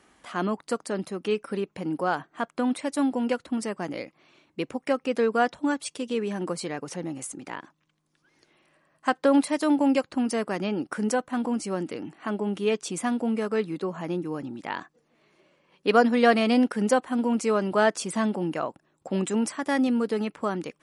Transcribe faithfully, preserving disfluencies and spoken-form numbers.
다목적 전투기 그리펜과 합동 최종 공격 통제관을 미 폭격기들과 통합시키기 위한 것이라고 설명했습니다. 합동 최종 공격 통제관은 근접 항공 지원 등 항공기의 지상 공격을 유도하는 요원입니다. 이번 훈련에는 근접 항공 지원과 지상 공격, 공중 차단 임무 등이 포함됐고